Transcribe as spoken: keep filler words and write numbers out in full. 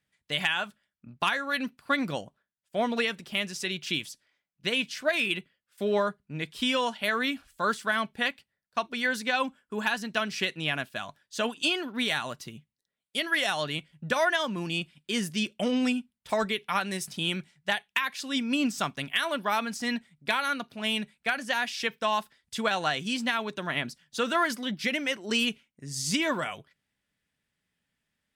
They have Byron Pringle, formerly of the Kansas City Chiefs. They trade for N'Keal Harry, first round pick a couple years ago, who hasn't done shit in the N F L. So in reality, in reality, Darnell Mooney is the only target on this team that actually means something. Allen Robinson got on the plane, got his ass shipped off to L A. He's now with the Rams. So there is legitimately zero